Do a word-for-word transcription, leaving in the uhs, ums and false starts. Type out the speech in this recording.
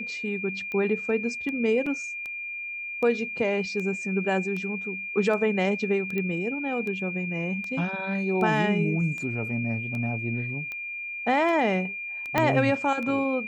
antigo, tipo, ele foi dos primeiros podcasts, assim, do Brasil junto. O Jovem Nerd veio primeiro, né, o do Jovem Nerd, Ai, eu ouvi mas... muito Jovem Nerd na minha vida, viu? É, é, eu ia falar Muito. do,